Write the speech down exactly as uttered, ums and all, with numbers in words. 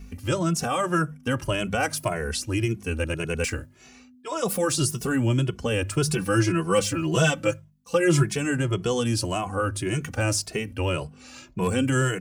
villains. However, their plan backfires, leading to the adventure. Doyle forces the three women to play a twisted version of Russian roulette, but Claire's regenerative abilities allow her to incapacitate Doyle. Mohinder